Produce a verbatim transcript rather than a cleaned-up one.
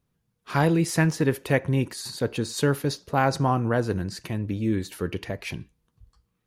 Highly sensitive techniques such as surface plasmon resonance can be used for detection.